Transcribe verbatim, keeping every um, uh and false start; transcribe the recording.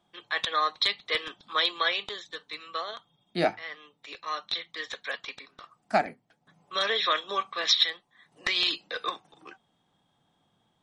at an object, then my mind is the bimba, yeah, and the object is the pratibimba. Correct. Maharaj, one more question. The uh,